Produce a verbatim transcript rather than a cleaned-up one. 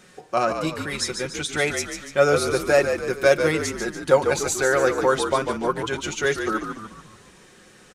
uh, decrease of interest rates. Now, those are the Fed, the Fed rates that don't necessarily correspond to mortgage interest rates, but